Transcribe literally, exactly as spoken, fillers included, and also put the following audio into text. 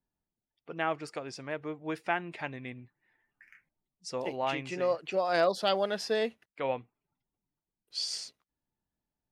But now I've just got this in my head. But we're fan cannoning sort of lines. Do, do you know? Do you know what else I want to say? Go on. S-